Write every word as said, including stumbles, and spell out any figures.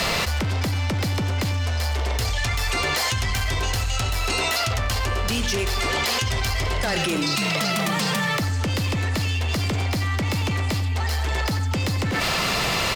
D J Kargil.